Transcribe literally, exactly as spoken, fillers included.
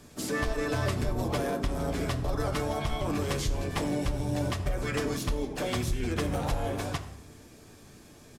Every day we smoke, can't see it in my eyes.